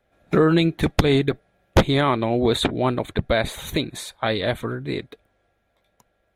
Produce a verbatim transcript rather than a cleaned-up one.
Learning to play the piano was one of the best things I ever did.